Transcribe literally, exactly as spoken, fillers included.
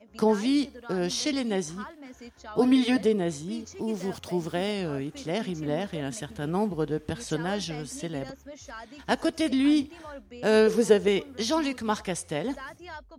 qu'on vit euh, chez les nazis, au milieu des nazis, où vous retrouverez euh, Hitler, Himmler et un certain nombre de personnages euh, célèbres. À côté de lui, euh, vous avez Jean-Luc Marcastel,